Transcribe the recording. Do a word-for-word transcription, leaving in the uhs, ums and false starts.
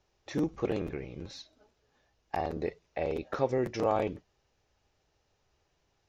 two pudding greens, and a cover-dried